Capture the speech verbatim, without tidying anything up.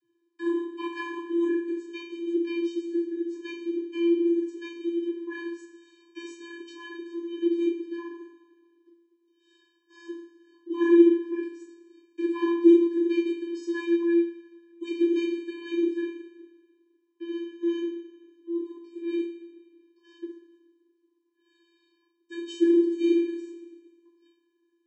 The truth is,